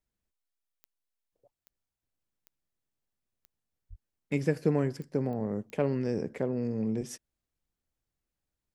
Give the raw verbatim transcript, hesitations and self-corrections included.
Exactement, exactement. Euh, qu'allons, qu'allons laisser.